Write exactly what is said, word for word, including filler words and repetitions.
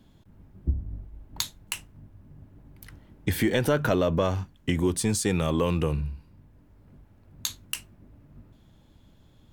If you enter Calabar, you go think say na London.